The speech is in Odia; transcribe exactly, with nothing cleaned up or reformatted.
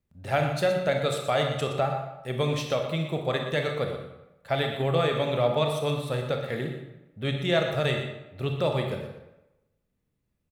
ଧ୍ୟାନଚାନ୍ଦ୍ ତାଙ୍କ ସ୍ପାଇକ୍ ଜୋତା ଏବଂ ଷ୍ଟକିଂକୁ ପରିତ୍ୟାଗ କରି ଖାଲି ଗୋଡ଼ ଏବଂ ରବର ସୋଲ୍ ସହିତ ଖେଳି ଦ୍ୱିତୀୟାର୍ଦ୍ଧରେ ଦ୍ରୁତ ହୋଇଗଲେ ।